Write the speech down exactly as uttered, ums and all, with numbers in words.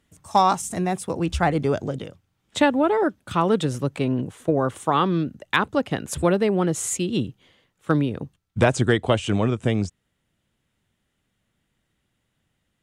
costs, and that's what we try to do at Ladue. Chad, what are colleges looking for from applicants? What do they want to see from you? That's a great question. One of the things